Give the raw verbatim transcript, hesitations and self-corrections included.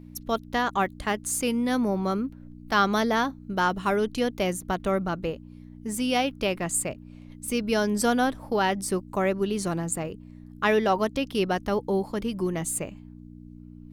তেজপট্টা অৰ্থাৎ cinnamomum tamala বা ভাৰতীয় তেজপাতৰ বাবে জি আই টেগ আছে যি ব্যঞ্জনত সোৱাদ যোগ কৰে বুলি জনা যায় আৰু লগতে কেইবাটাও ঔষধি গুণ আছে।